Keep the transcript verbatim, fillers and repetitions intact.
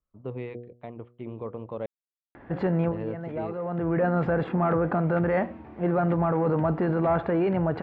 বাধ্য হয়ে kind of টিಮ್ গঠন করা। আচ্ছা, ನೀವು ಏನು ಯಾವುದೋ ಒಂದು ವಿಡಿಯೋನ ಸರ್ಚ್ ಮಾಡಬೇಕಂತಂದ್ರೆ ಇಲ್ಲಿ ಬಂದು ಮಾಡಬಹುದು. ಮತ್ತೆ ಇದು ಲಾಸ್ಟ್ ಆಗಿ ನಿಮ್ಮ